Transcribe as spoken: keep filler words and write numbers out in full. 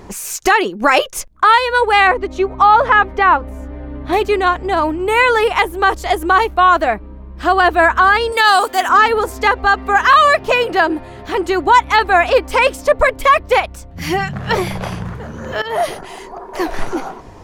study, right? I am aware that you all have doubts. I do not know nearly as much as my father. However, I know that I will step up for our kingdom and do whatever it takes to protect it. Come on.